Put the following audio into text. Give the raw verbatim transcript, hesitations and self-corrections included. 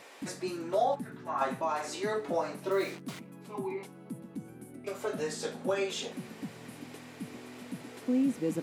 is being multiplied by zero point three. So we're looking for this equation. Please visit